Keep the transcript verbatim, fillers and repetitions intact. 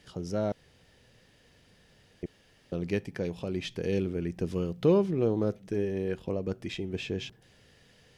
חזק, אלגטיקה יוכל להשתעל ולהתעברר טוב, לעומת חולה בת תשעים ושש.